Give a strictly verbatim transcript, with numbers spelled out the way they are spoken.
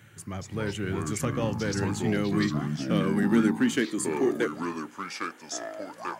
It's my pleasure. It's just like all veterans, you know, we uh, we really appreciate the support that we really appreciate the support that